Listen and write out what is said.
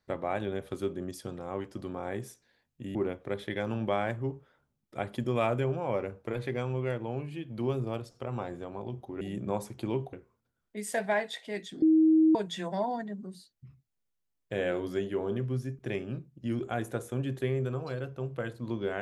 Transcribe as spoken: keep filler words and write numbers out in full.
trabalho, né, fazer o demissional e tudo mais. E para chegar num bairro aqui do lado é uma hora, para chegar num lugar longe, duas horas para mais. É uma loucura. E nossa, que loucura. E você vai de quê? De, ou de ônibus? É, eu usei ônibus e trem, e o- a estação de trem ainda não era tão perto do lugar.